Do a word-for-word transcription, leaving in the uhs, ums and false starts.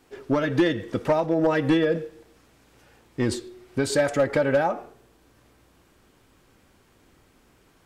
What I did, the problem I did is this after I cut it out.